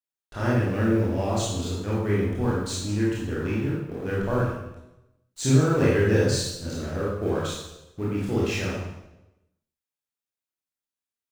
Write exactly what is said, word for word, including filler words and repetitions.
Time in learning the loss was of no great importance either to their leader or their party. Sooner or later this, as a matter of course, would be fully shown.